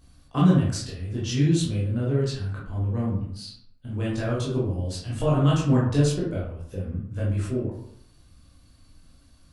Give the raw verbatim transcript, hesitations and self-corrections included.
On the next day, the Jews made another attack upon the Romans, and went out to the walls and fought a much more desperate battle with them than before.